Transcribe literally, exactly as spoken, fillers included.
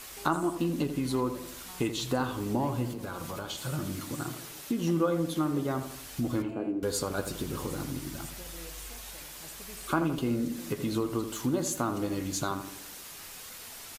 اما این اپیزود هجده ماهه که دربارش دارم میخونم. یه جورایی میتونم بگم مهمترین رسالتی که به خودم میدیدم. همین که این اپیزود رو تونستم بنویسم